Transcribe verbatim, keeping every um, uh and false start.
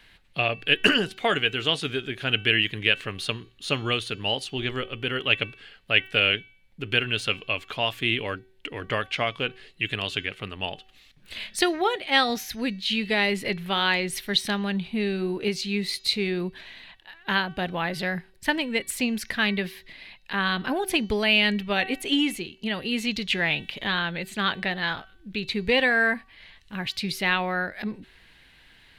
Uh, it, it's part of it. There's also the, the kind of bitter you can get from some some roasted malts. Will give a bitter, like a like the the bitterness of, of coffee or or dark chocolate. You can also get from the malt. So what else would you guys advise for someone who is used to uh, Budweiser? Something that seems kind of, um, I won't say bland, but it's easy. You know, easy to drink. Um, it's not gonna be too bitter or too sour. Um,